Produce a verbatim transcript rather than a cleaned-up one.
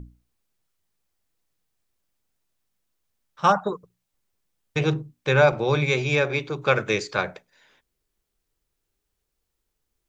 हाँ तो देखो, तेरा गोल यही है अभी, तो कर दे स्टार्ट।